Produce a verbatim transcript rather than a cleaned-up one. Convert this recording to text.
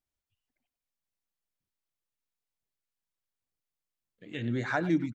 يعني بيحلّي وبي